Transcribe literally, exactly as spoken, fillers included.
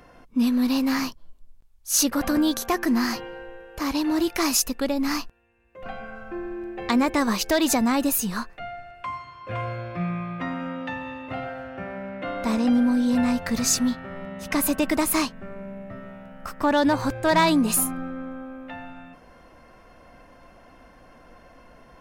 眠れない。仕事に行きたくない。誰も理解してくれない。あなたは一人じゃないですよ。誰にも言えない苦しみ、聞かせてください。心のホットラインです。